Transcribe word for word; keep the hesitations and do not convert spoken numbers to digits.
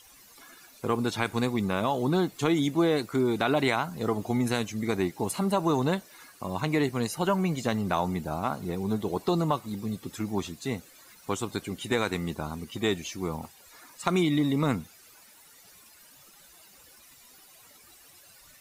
여러분들 잘 보내고 있나요? 오늘 저희 이 부에 그 날라리야 여러분 고민사연 준비가 돼 있고 삼, 사 부에 오늘 어, 한겨레 신문의 서정민 기자님 나옵니다. 예, 오늘도 어떤 음악 이분이 또 들고 오실지 벌써부터 좀 기대가 됩니다. 한번 기대해 주시고요. 삼이일일님은